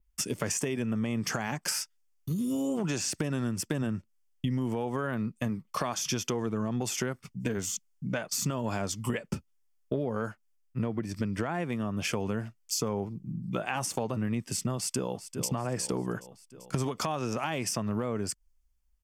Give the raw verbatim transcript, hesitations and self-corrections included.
If I stayed in the main tracks, ooh, just spinning and spinning, you move over and, and cross just over the rumble strip, there's that snow has grip. Or nobody's been driving on the shoulder, so the asphalt underneath the snow still, still it's not still, iced over. Because what causes ice on the road is